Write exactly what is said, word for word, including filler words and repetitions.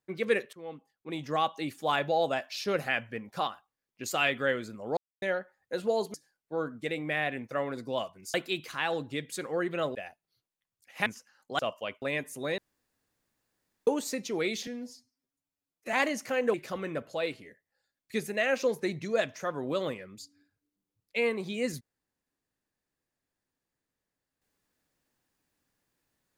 and giving it to him when he dropped a fly ball that should have been caught. Josiah Gray was in the wrong there, as well as for getting mad and throwing his glove. And like a Kyle Gibson or even a that. Hence, stuff like Lance Lynn. Those situations, that is kind of come into play here. Because the Nationals, they do have Trevor Williams, and he is